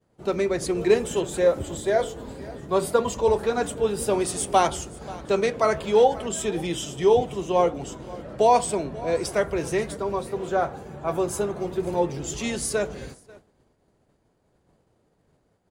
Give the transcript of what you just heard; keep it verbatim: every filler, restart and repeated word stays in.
Também vai ser um grande sucesso. Nós estamos colocando à disposição esse espaço também para que outros serviços de outros órgãos possam é, estar presentes. Então nós estamos já avançando com o Tribunal de Justiça,